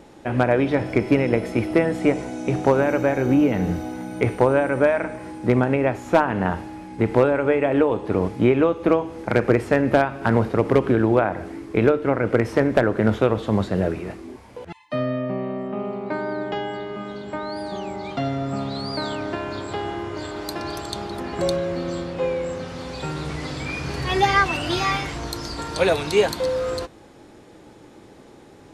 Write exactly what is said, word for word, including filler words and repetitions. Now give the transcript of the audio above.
Las maravillas que tiene la existencia es poder ver bien, es poder ver de manera sana, de poder ver al otro, y el otro representa a nuestro propio lugar, el otro representa lo que nosotros somos en la vida. Hola, buen día. Hola, buen día.